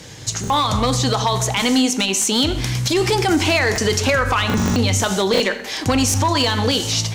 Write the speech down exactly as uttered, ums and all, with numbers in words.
strong most of the Hulk's enemies may seem, few can compare to the terrifying genius of the leader when he's fully unleashed.